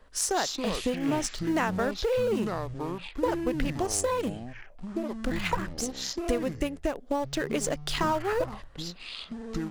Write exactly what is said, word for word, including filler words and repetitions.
Such a thing must never be. What would people say? Perhaps they would think that Walter is a coward.